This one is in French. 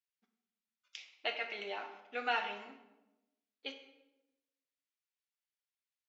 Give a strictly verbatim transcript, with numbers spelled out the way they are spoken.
la capelia, l'eau marine et